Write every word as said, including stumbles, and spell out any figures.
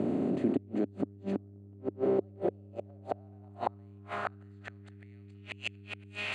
too dangerous for a child like me.